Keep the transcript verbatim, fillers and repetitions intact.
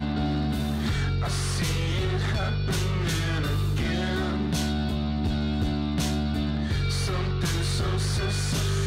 I see it happening again. Something so sincere.